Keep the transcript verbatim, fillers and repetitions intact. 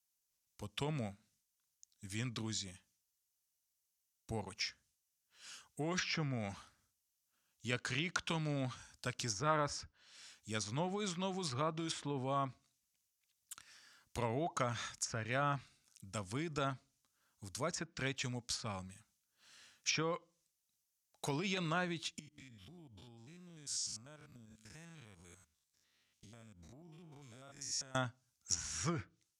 Потому він, друзі, поруч. Ось чому, як рік тому, так і зараз, я знову і знову згадую слова пророка, царя Давида в двадцять третьому псалмі, що коли я навіть і піду долиною смертної темряви, я не буду боятися з